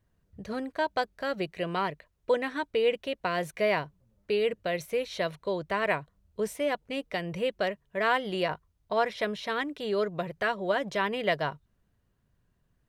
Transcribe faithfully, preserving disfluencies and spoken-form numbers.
धुन का पक्का विक्रमार्क, पुनः पेड़ के पास गया, पेड़ पर से शव को उतारा, उसे अपने कंधे पर ड़ाल लिया, और शमशान की ओर बढ़ता हुआ जाने लगा।